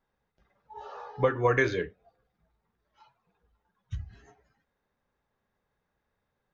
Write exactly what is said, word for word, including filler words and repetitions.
But what is it?